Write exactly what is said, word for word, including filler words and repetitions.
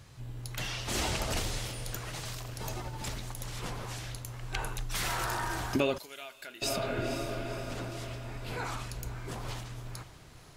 Vado a coverare Callisto.